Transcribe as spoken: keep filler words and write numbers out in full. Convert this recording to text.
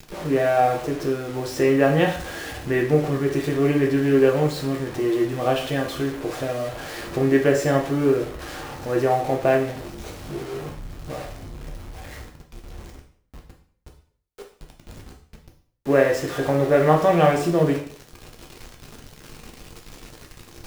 Il y a peut-être, euh, bon c'était l'année dernière, mais bon quand je m'étais fait voler mes deux vélos d'avant, justement j'ai dû me racheter un truc pour, faire, pour me déplacer un peu, euh, on va dire en campagne. Ouais, c'est fréquent. Donc maintenant, j'ai investi dans des...